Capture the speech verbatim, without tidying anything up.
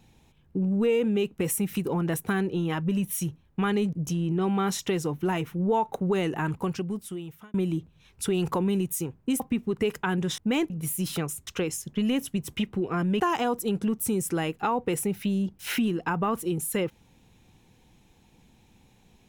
wey make person fit understand im ability, manage the normal stress of life, work well and contribute to im family, to im community. These people take handle make decisions, stress, relate with people and make mental health include things like how person fit feel about himself,